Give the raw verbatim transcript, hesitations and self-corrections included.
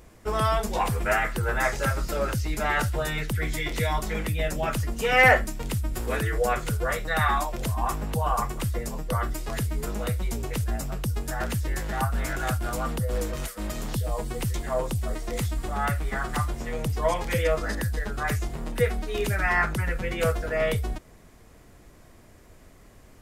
Hello, welcome back to the next episode of Seabass Plays. Appreciate you all tuning in once again. Whether you're watching right now or off the block, my channel is brought to you by viewers like you. Get that unsubscribed here down there, and that's no update. The show, Big Host, PlayStation five, V R coming soon, drone videos. I just did a nice fifteen and a half minute video today.